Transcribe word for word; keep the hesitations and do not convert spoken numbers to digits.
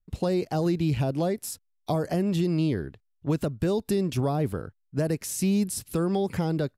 play L E D headlights are engineered with a built-in driver that exceeds thermal conduct